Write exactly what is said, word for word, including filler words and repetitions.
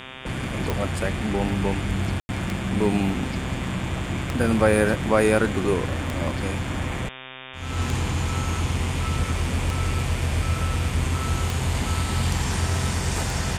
untuk ngecek bom-bom bom dan bayar bayar dulu. Oke. Okay.